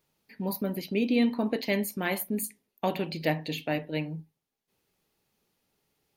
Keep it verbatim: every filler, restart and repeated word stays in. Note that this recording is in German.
muss man sich Medienkompetenz meistens autodidaktisch beibringen.